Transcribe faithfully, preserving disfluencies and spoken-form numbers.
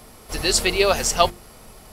This video has helped